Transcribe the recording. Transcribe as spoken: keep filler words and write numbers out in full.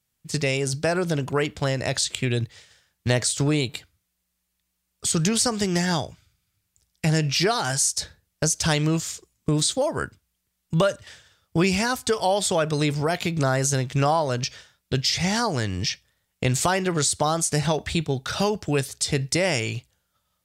today is better than a great plan executed next week. So do something now and adjust as time move, moves forward. But we have to also, I believe, recognize and acknowledge the challenge and find a response to help people cope with today